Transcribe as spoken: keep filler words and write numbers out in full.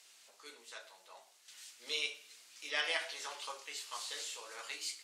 que nous attendons. Mais il alerte les entreprises françaises sur le risque